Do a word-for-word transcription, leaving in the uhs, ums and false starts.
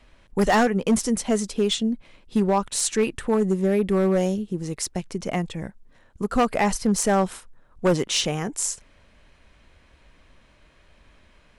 Without an instant's hesitation, he walked straight toward the very doorway he was expected to enter. Lecoq asked himself, was it chance?